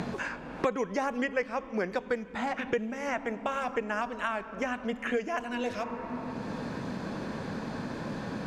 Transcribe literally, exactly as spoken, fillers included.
ประดุจญาติมิตรเลยครับเหมือนกับเป็นแพะเป็นแม่เป็นป้าเป็นน้าเป็นอาญาติมิตรเครือญาติทั้งนั้นเลยครับ